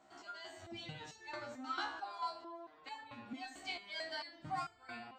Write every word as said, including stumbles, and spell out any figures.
to this speech. It was my fault that we missed it in the program.